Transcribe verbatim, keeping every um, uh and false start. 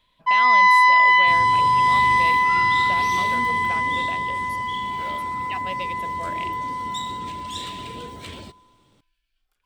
balance still where if I came off of it, you, that hunger comes back with a vengeance. Yeah. Definitely think it's important.